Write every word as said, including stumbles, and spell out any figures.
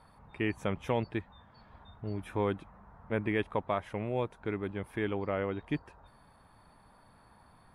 két szem csonti, úgyhogy eddig egy kapásom volt, körülbelül egy fél órája vagyok itt.